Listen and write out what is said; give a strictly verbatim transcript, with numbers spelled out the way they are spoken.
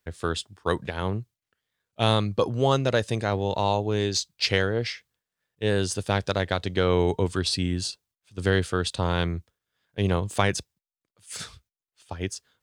I first wrote down. Um, but one that I think I will always cherish is the fact that I got to go overseas for the very first time. You know, fights, f- fights,